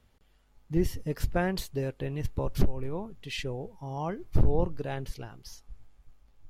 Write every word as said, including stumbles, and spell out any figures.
This expands their tennis portfolio to show all four Grand Slams.